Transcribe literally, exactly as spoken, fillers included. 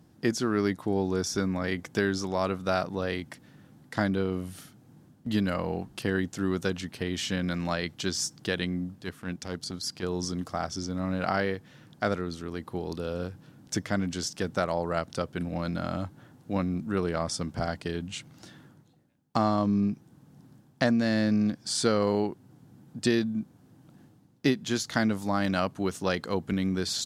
It's a really cool listen. Like, there's a lot of that, like, kind of, you know, carried through with education and, like, just getting different types of skills and classes in on it. I I thought it was really cool to to kind of just get that all wrapped up in one uh, one really awesome package. Um, and then, so did it just kind of line up with, like, opening this